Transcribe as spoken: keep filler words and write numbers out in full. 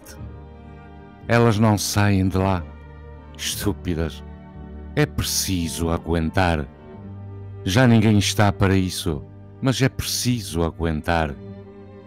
Elas não saem de lá. Estúpidas. É preciso aguentar. Já ninguém está para isso, mas é preciso aguentar.